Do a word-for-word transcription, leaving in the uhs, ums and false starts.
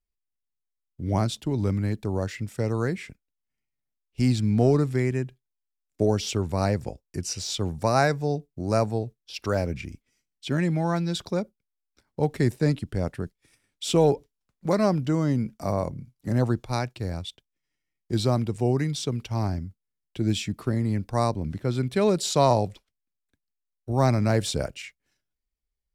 wants to eliminate the Russian Federation. He's motivated for survival. It's a survival level strategy. Is there any more on this clip? Okay, thank you, Patrick. So what I'm doing um, in every podcast is I'm devoting some time to this Ukrainian problem, because until it's solved, we're on a knife's edge.